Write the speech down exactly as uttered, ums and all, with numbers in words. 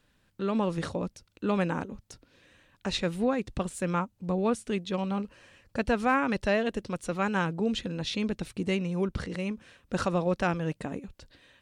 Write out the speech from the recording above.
לא מרוויחות, לא מנהלות. השבוע התפרסמה בוול סטריט ג'ורנל כתבה המתארת את מצבן העגום של נשים בתפקידי ניהול בכירים בחברות האמריקאיות.